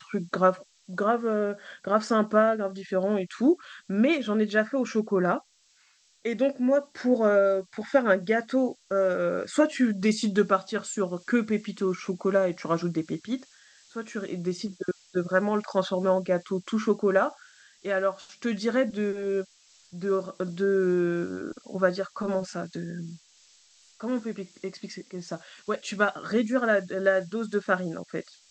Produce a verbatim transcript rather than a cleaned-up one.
truc grave grave, heu, grave sympa, grave différent et tout, mais j'en ai déjà fait au chocolat et donc moi pour, heu, pour faire un gâteau, heu, soit tu décides de partir sur que pépites au chocolat et tu rajoutes des pépites, soit tu ré décides de de vraiment le transformer en gâteau tout chocolat et alors je te dirais de de r de on va dire comment ça? De comment on peut ép expliquer ça? Ouais, tu vas réduire la la dose de farine, en fait.